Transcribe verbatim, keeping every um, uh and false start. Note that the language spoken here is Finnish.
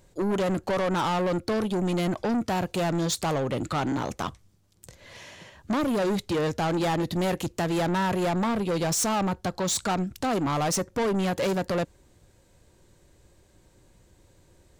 Uuden korona-aallon torjuminen on tärkeää myös talouden kannalta. Marjayhtiöiltä on jäänyt merkittäviä määriä marjoja saamatta, koska taimaalaiset poimijat eivät ole